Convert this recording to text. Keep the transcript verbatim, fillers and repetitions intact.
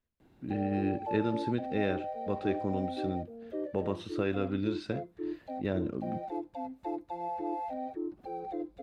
Ee, Adam Smith eğer Batı ekonomisinin babası sayılabilirse, yani